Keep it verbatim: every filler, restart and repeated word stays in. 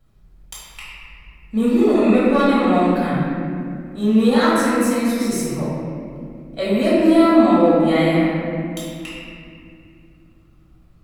Mihuu mmepɔ ne mmɔnka, nnua atenten nso sisi hɔ. Awia biara mmɔ wɔ beae ha.